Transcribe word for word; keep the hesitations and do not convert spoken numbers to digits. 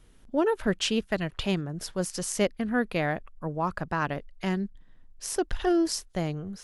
One of her chief entertainments was to sit in her garret or walk about it and suppose things.